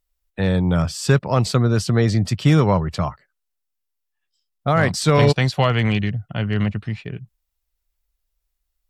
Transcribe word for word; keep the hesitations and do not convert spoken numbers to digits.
and uh, sip on some of this amazing tequila while we talk. All right. Oh, so thanks, thanks for having me, dude. I very much appreciate it.